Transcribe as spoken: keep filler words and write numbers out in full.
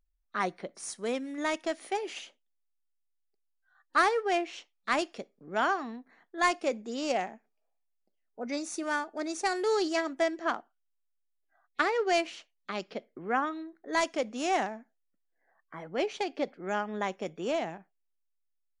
I could swim like a fish. I wish I could run like a deer. 我真希望我能像鹿一样奔跑。I wish I could run like a deer. I wish I could run like a deer.